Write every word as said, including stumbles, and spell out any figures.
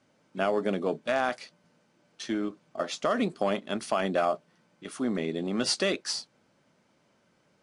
Now we're going to go back to our starting point and find out if we made any mistakes.